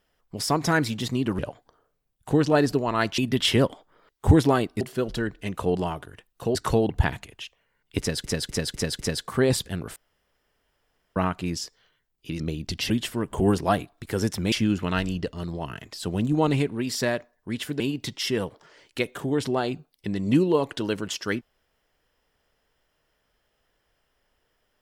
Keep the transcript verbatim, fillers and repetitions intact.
Well, sometimes you just need to chill. Coors Light is the one I need to chill. Coors Light is filtered and cold lagered. Cold, cold packaged. It's as, it's as, it's as, it's as, it's as crisp and ref- Rockies. It is made to reach for a Coors Light because it's made to choose when I need to unwind. So when you want to hit reset, reach for the need to chill. Get Coors Light in the new look delivered straight